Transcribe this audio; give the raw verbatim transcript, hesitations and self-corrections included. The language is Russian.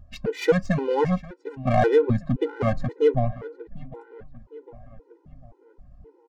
что в счете может быть вправе выступить против него.